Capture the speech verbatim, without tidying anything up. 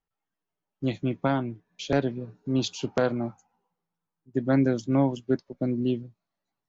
"Niech mi pan przerwie, mistrzu Pernat, gdy będę znów zbyt popędliwy."